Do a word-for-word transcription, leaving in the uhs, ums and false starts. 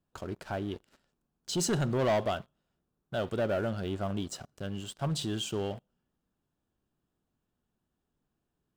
考虑开业。其实很多老板，那我不代表任何一方立场，但是他们其实说，